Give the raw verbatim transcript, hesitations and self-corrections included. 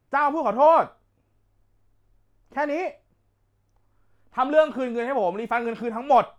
เจ้าผู้ขอโทษแค่นี้ทำเรื่องคืนเงินให้ผมรีฟันเงินคืนทั้งหมด